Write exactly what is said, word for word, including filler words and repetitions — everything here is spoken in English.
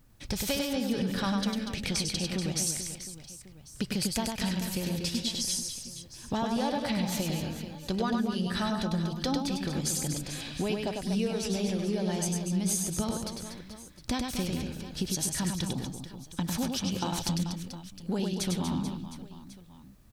The failure you encounter because you take a risk. Because that kind of failure teaches. While the other kind of failure, the one we encounter when we don't take a risk and wake up years later realizing we missed the boat, that failure keeps us comfortable, unfortunately often way too long.